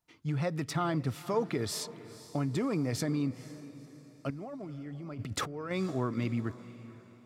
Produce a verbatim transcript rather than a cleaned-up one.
you had the time to focus on doing this. I mean, a normal year you might be touring or maybe re-